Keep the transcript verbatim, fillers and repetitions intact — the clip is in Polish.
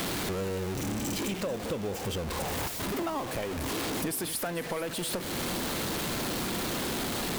I to, to było w porządku. No okej. Okay. Jesteś w stanie polecić to?